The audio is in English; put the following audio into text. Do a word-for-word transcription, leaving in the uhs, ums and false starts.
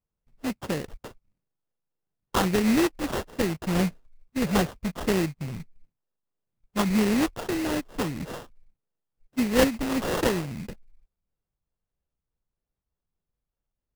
Ticket. As a native speaker, he has betrayed me. When he looks in my face, he will be ashamed.